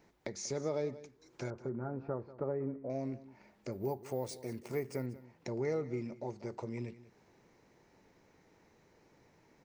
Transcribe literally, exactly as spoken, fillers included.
exacerbate the financial strain on the workforce and threaten the well-being of the community.